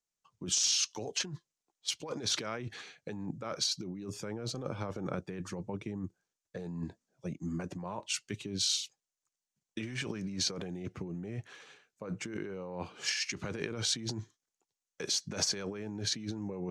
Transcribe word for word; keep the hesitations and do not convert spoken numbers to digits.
was scorching, splitting the sky. And that's the weird thing, isn't it? Having a dead rubber game in like mid-March, because usually these are in April and May. But due to our stupidity this season, it's this early in the season where